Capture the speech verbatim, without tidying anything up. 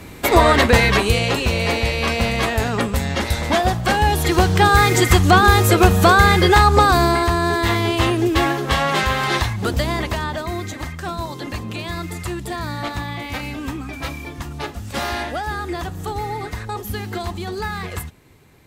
Morning, baby, yeah, yeah. Well, at first you were kind, just divine, so refined in our mind. But then I got old, you were cold, and began to do time. Well, I'm not a fool, I'm sick of your lies.